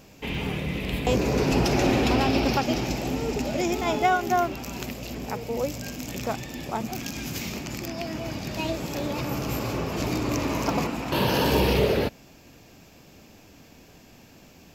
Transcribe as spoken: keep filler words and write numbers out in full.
Marami kapatid. Dili na down down. Apo oy. Ika kuan.